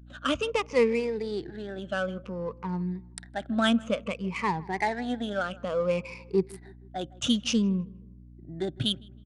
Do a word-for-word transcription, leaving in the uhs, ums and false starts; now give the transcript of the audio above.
I think that's a really, really valuable um like mindset that you have. Like I really like that where it's like teaching the people